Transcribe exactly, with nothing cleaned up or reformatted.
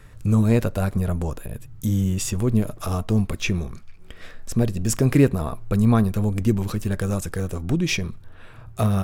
Но это так не работает. И сегодня о том, почему. Смотрите, без конкретного понимания того, где бы вы хотели оказаться когда-то в будущем,